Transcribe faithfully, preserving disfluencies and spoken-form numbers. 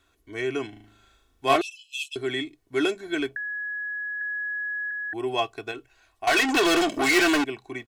மேலும் வளங்களில் விலங்குகளுக்கு உருவாக்குதல், அழிந்து வரும் உயிரினங்கள் குறித்து